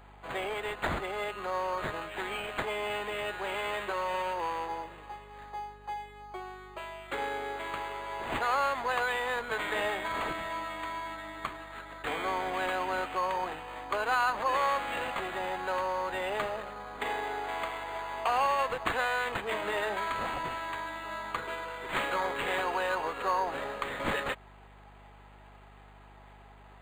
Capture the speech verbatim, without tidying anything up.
Faded signals and three tinted windows. Somewhere in the mist, don't know where we're going, but I hope you didn't notice all the turns we missed. If you don't care where we're going,